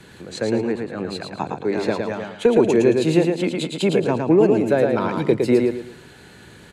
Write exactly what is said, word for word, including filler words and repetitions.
声音会什么样的想法的对象。所以我觉得其实基基本上，不论你在哪一个阶